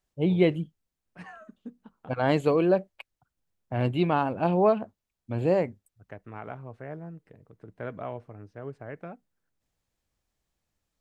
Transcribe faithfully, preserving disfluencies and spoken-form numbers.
هي دي. انا عايز اقول لك، انا دي مع القهوه مزاج. كانت مع القهوة فعلا، كان- كنت جبت لها قهوة فرنساوي ساعتها.